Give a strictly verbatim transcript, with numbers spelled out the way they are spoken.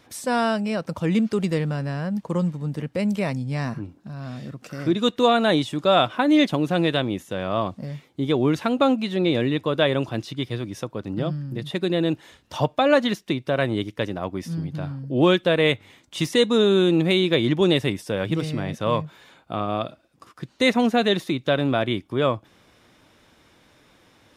협상의 어떤 걸림돌이 될 만한 그런 부분들을 뺀 게 아니냐. 음. 아, 이렇게. 그리고 또 하나 이슈가 한일 정상회담이 있어요. 네. 이게 올 상반기 중에 열릴 거다 이런 관측이 계속 있었거든요. 음. 근데 최근에는 더 빨라질 수도 있다라는 얘기까지 나오고 있습니다. 음. 오월 달에 지 세븐 회의가 일본에서 있어요. 히로시마에서. 네. 네. 어, 그때 성사될 수 있다는 말이 있고요.